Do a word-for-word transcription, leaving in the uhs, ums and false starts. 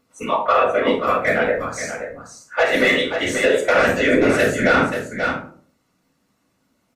そのパーツに分けられます。はじめにいっ節からじゅうに節が